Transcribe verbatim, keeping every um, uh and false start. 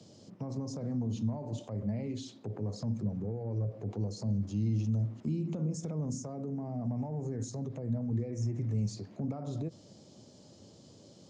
Nós lançaremos novos painéis, população quilombola, população indígena, e também será lançada uma, uma nova versão do painel Mulheres em Evidência, com dados de